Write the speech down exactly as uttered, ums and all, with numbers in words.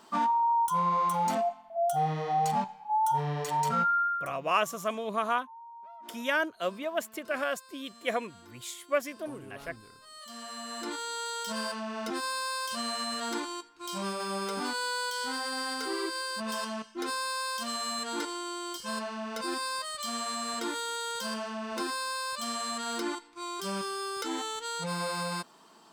प्रवाससमूहः कियान् अव्यवस्थितः अस्ति इत्यहं विश्वसितुं न शक्नोमि।